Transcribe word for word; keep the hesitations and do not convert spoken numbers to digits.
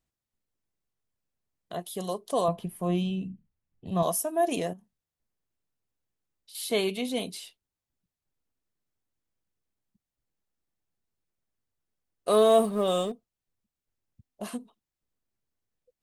Aqui lotou, aqui foi. Nossa, Maria. Cheio de gente. Aham.